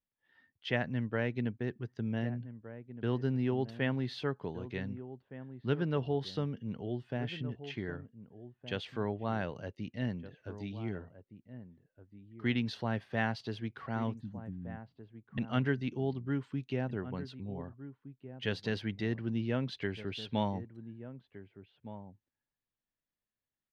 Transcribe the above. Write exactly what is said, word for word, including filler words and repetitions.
Chatting and bragging a bit with the men, building the old family circle again, living the wholesome and old-fashioned cheer, just for a while at the end of the year. Greetings fly fast as we crowd, and under the old roof we gather once more, just as we did when the youngsters were small.